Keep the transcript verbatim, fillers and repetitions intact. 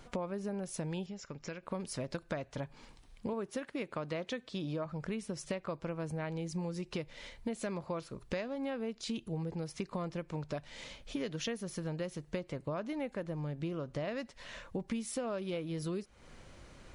povezana sa Minhenskom crkvom Svetog Petra. U ovoj crkvi je kao dečak i Johan Kristof stekao prva znanja iz muzike, ne samo horskog pevanja, već i umetnosti kontrapunkta. hiljadu šessto sedamdeset pete. godine, kada mu je bilo devet, upisao je jezuit